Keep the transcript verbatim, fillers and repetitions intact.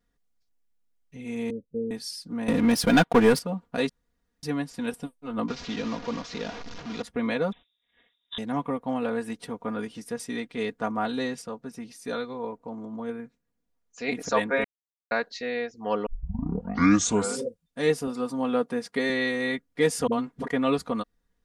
Eh, pues me, me suena curioso. Ahí sí mencionaste los nombres que yo no conocía. Los primeros, eh, no me acuerdo cómo lo habías dicho cuando dijiste así de que tamales o pues dijiste algo como muy Sí, sope, diferente. raches, molo. De esos. Esos, los molotes, ¿qué, qué son? Porque no los conozco.